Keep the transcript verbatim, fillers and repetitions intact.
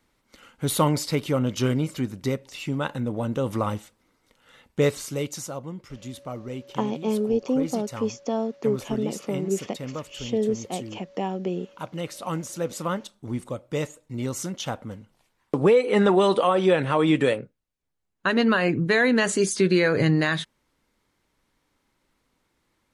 Her songs take you on a journey through the depth, humor, and the wonder of life. Beth's latest album, produced by Ray Kennedy, I am waiting for Crystal to come back from Reflections at Keppel Bay. Up next on Celeb Savant, we've got Beth Nielsen Chapman. Where in the world are you and how are you doing? I'm in my very messy studio in Nashville.